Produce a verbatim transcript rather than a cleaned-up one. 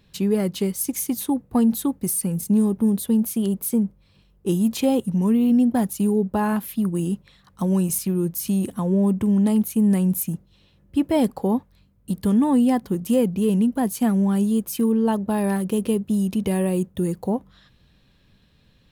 Nàìjíríà jẹ́ sixty-two point two percent ní ọdún twenty eighteen. Èyí jẹ́ ìmọrírì nígbà tí ó bá fiwé àwọn ìṣirò ti àwọn ọdún nineteen ninety. Bí bẹ́ẹ̀ kọ́, ìtàn náà yàtọ̀ díẹ̀díẹ̀ nígbà tí àwọn ààyè tí ó lágbára gẹ́gẹ́ bí dídára ètò ẹ̀kọ́